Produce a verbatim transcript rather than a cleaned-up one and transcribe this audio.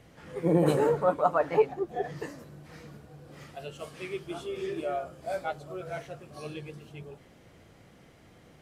বাবা ডেট আচ্ছা সবথেকে বেশি কাজ করে কার সাথে ভালো লেগেছে সেগুলো